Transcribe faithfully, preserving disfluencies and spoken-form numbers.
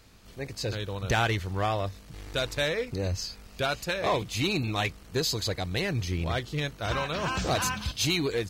I think it says Dottie from Rolla. Date? Yes. Date. Oh, Gene, like, this looks like a man Gene. Well, I can't, I don't know. Well, it's G, it's